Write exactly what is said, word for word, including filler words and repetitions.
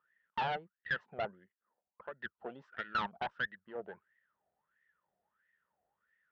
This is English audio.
I personally heard the police alarm outside the building.